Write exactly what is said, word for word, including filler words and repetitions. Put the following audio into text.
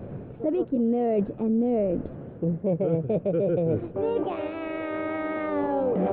Sabi ki nerd and nerd. Ligaw!